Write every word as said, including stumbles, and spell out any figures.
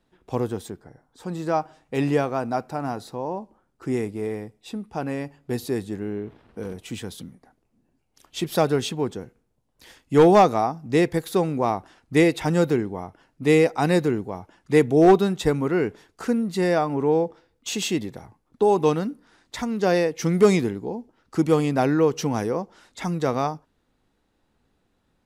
벌어졌을까요? 선지자 엘리야가 나타나서 그에게 심판의 메시지를 주셨습니다. 십사 절 십오 절 여호와가 내 백성과 내 자녀들과 내 아내들과 내 모든 재물을 큰 재앙으로 치시리라. 또 너는 창자의 중병이 들고 그 병이 날로 중하여 창자가